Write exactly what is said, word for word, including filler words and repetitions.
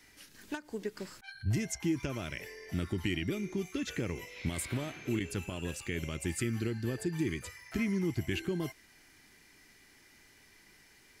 на кубиках. Детские товары. На купи ребенку точка ру. Москва, улица Павловская, двадцать семь, дробь двадцать девять. Три минуты пешком от...